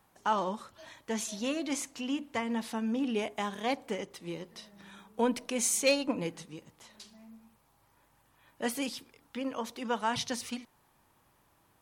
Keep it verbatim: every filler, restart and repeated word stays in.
auch, dass jedes Glied deiner Familie errettet wird und gesegnet wird. Also ich bin oft überrascht, dass viele